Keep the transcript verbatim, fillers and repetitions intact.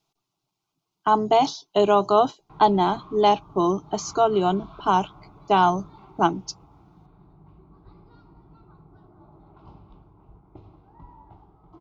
Ambell yr ogof yna Lerpwl ysgolion parc dal plant.